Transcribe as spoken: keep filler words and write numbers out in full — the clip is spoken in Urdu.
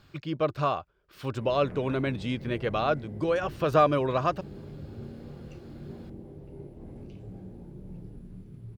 کیپر تھا۔ فٹ بال ٹورنامنٹ جیتنے کے بعد گویا فضا میں اڑ رہا تھا۔